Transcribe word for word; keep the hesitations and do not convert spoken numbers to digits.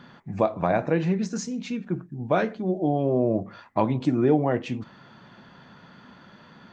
Vai, vai atrás de revista científica. Vai que o, o- alguém que leu um artigo